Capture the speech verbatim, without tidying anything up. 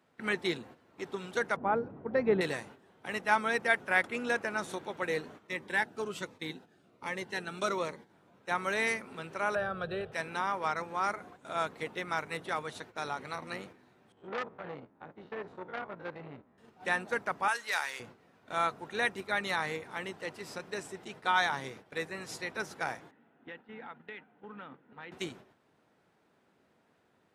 मिळतील की तुमचं टपाल कुठे गेलेलं आहे आणि त्यामुळे त्या ट्रॅकिंगला त्यांना सोपं पडेल, ते ट्रॅक करू शकतील आणि त्या नंबरवर. त्यामुळे मंत्रालयामध्ये त्यांना वारंवार खेटे मारण्याची आवश्यकता लागणार नाही. सुलभपणे अतिशय सोप्या पद्धतीने त्यांचं टपाल जे आहे कुठल्या ठिकाणी आहे आणि त्याची सद्यस्थिती काय आहे, प्रेझेंट स्टेटस काय, याची अपडेट पूर्ण माहिती